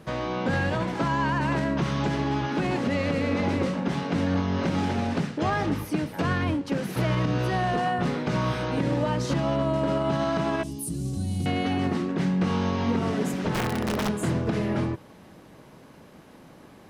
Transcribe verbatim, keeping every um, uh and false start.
burn on fire with it. Once you find your center, you are sure to win. Your spine will spill.